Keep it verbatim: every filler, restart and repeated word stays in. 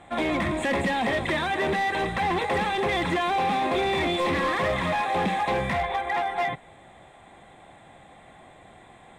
सच्चा है प्यार मेरा पहचान जाओगी।